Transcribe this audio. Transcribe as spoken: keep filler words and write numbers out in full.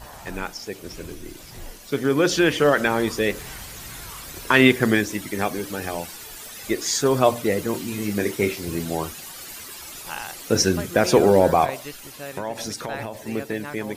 and not sickness and disease. So if you're listening to the show right now and you say, I need to come in and see if you can help me with my health, get so healthy I don't need any medications anymore. Uh, Listen, like that's what we're all about. Our office is called Health from Within Family